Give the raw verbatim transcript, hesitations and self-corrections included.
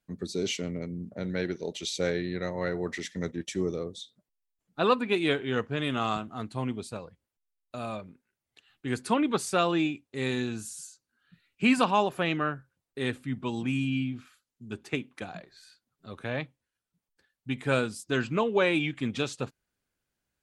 in position, and and maybe they'll just say, you know, hey, we're just going to do two of those. I'd love to get your, your opinion on on Tony Boselli, um, because Tony Boselli is he's a Hall of Famer if you believe the tape guys, okay? Because there's no way you can justify